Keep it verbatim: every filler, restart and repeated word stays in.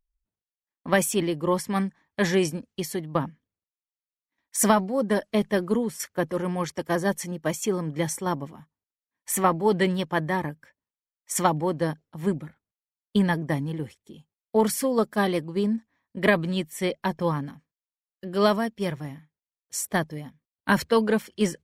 Василий Гроссман «Жизнь и судьба». Свобода — это груз, который может оказаться не по силам для слабого. Свобода не подарок. Свобода — выбор. Иногда нелегкий. Урсула К. Ле Гуин «Гробницы Атуана». Глава первая. Статуя. Автограф из